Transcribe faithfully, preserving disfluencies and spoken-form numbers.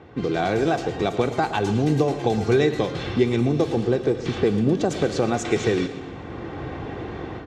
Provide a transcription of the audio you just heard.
Le abre la, la puerta al mundo completo, y en el mundo completo existen muchas personas que se